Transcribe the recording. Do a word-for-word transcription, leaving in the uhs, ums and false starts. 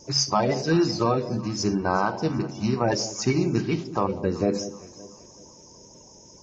Vorzugsweise sollten die Senate mit jeweils zehn Richtern besetzt